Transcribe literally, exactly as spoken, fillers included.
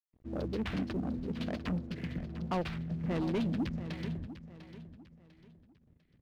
Folge fünfundachtzig bei uns auch verlinkt.